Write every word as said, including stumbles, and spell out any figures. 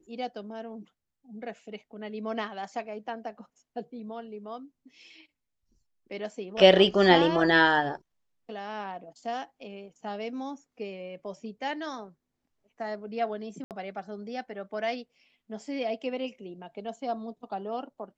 ir a tomar un, un refresco, una limonada, ya que hay tanta cosa, limón, limón. Pero sí, bueno, qué rico una ya, limonada. Claro, ya eh, sabemos que Positano estaría buenísimo para ir a pasar un día, pero por ahí, no sé, hay que ver el clima, que no sea mucho calor, porque